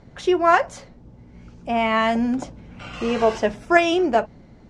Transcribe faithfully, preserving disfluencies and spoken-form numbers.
you want and be able to frame the